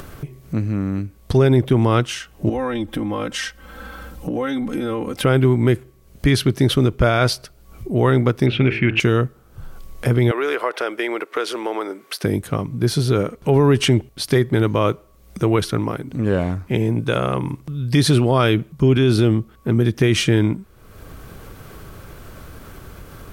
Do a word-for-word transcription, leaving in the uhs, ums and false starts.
mm-hmm. planning too much, worrying too much, worrying, you know, trying to make peace with things from the past, worrying about things from the future, having a really hard time being with the present moment and staying calm. This is a overreaching statement about the Western mind. Yeah. And um, this is why Buddhism and meditation